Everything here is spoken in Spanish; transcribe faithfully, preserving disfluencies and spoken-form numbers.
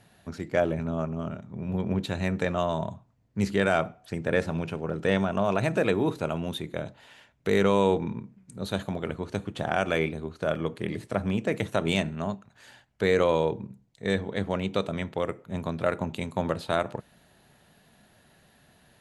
musicales, no, no, mu- mucha gente no, ni siquiera se interesa mucho por el tema, ¿no? A la gente le gusta la música, pero, mm, o sea, es como que les gusta escucharla y les gusta lo que les transmite, que está bien, ¿no? Pero es, es bonito también poder encontrar con quién conversar,